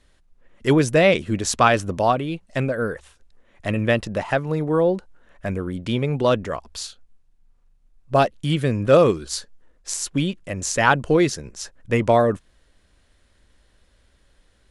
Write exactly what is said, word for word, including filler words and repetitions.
It was they who despised the body and the earth, and invented the heavenly world and the redeeming blood drops. But even those, sweet and sad poisons, they borrowed